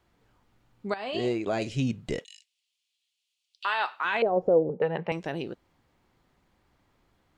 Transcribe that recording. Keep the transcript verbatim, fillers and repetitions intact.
Right? It, like, he did. I I also didn't think that he was.